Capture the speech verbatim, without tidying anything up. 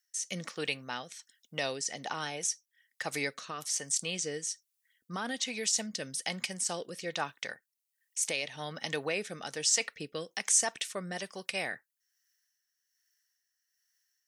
including mouth, nose, and eyes, cover your coughs and sneezes, monitor your symptoms, and consult with your doctor. Stay at home and away from other sick people except for medical care.